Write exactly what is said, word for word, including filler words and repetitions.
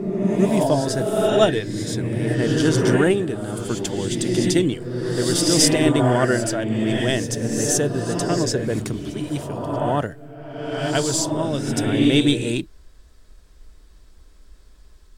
Ruby Falls had flooded recently and had just drained enough for tours to continue. There was still standing water inside when we went, and they said that the tunnels had been completely filled with water. I was small at the time, maybe eight,